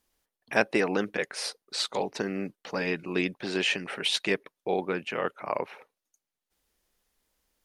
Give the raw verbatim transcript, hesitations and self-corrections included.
At the Olympics, Skultin played lead position for skip Olga Jarkov.